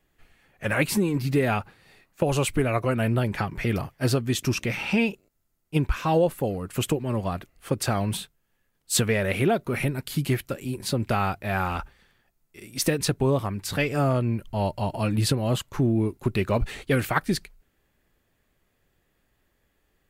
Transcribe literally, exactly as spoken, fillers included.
er der ikke sådan en af de der forsvarsspillere, der går ind og ændrer en kamp heller. Altså, hvis du skal have en power forward, forstår man nu ret, for Towns, så vil jeg da hellere gå hen og kigge efter en, som der er i stand til både at ramme træeren og, og, og ligesom også kunne, kunne dække op. Jeg vil faktisk